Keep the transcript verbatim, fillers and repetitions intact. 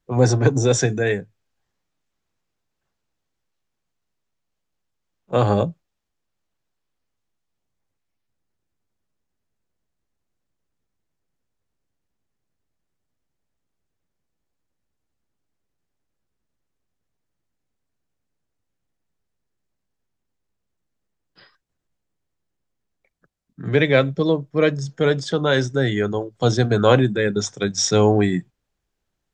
Mais ou menos essa ideia. Aham. Obrigado pelo, por, adi- por adicionar isso daí. Eu não fazia a menor ideia dessa tradição e